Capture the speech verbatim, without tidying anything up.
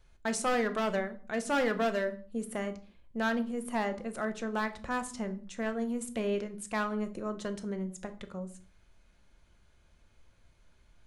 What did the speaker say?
"I saw your brother, I saw your brother," he said, nodding his head as Archer lagged past him, trailing his spade and scowling at the old gentleman in spectacles.